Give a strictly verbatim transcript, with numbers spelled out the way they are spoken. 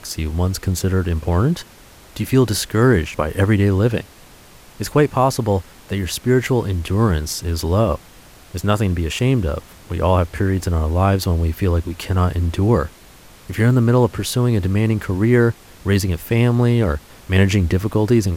you once considered important? Do you feel discouraged by everyday living? It's quite possible that your spiritual endurance is low. There's nothing to be ashamed of. We all have periods in our lives when we feel like we cannot endure. If you're in the middle of pursuing a demanding career, raising a family, or managing difficulties in